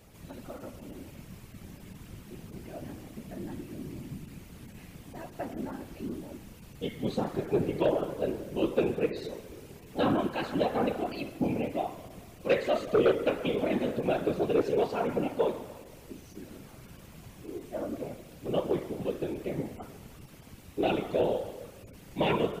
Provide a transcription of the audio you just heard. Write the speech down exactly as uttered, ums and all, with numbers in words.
perkara pikiran tenang dapat nakimu ibu sakit ketika dan boten periksa namun kasunyatan itu ibu mereka periksa sedaya terpiwai dan dumados saudara Singosari menika menapa ibu boten kemudian nalika manut